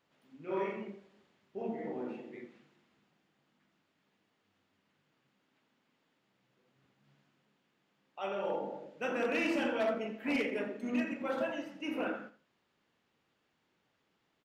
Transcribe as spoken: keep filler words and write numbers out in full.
Noi poggiologi. Alors, that the reason we have been created, today the question is different.